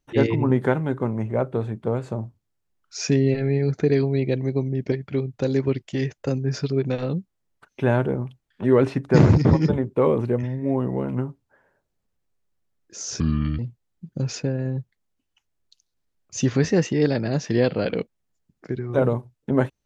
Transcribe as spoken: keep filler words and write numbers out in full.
Ya Eh, comunicarme con mis gatos y todo eso. sí, a mí me gustaría comunicarme con mi perro y preguntarle por qué es tan desordenado. Claro. Igual si te responden y todo, sería muy bueno. Sí, o sea, si fuese así de la nada sería raro, pero Claro.